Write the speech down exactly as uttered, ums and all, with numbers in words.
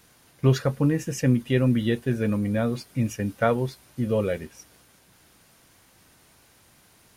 Los japoneses emitieron billetes denominados en centavos y dólares.